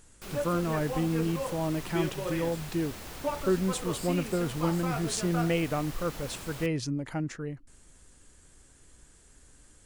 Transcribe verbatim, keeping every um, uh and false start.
Vernoi being needful on account of the old duke. Prudence was one of those women who seem made on purpose for days in the country.